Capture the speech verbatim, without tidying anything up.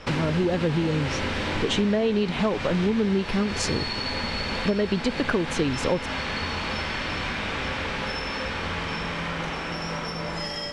her, whoever he is, that she may need help and womanly counsel. There may be difficulties or